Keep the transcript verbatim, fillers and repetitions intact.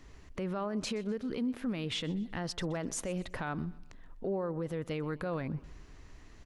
They volunteered little information as to whence they had come, or whither they were going.